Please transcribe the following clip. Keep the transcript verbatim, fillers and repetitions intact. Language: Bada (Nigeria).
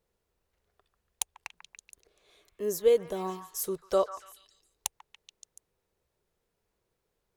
Nzuedan suto.